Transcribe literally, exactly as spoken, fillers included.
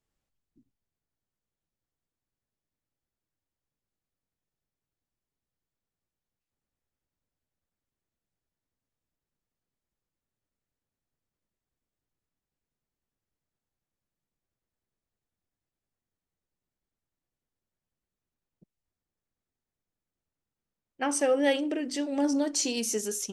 Nossa, eu lembro de umas notícias assim.